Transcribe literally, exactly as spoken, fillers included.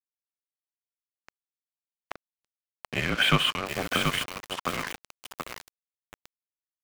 Я все своему, все своему скажу.